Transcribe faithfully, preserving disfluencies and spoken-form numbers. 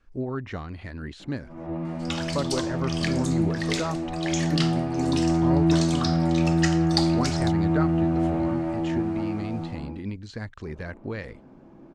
or John Henry Smith. But whatever form you adopt should be used all the time. Once having adopted the form, it should be maintained in exactly that way.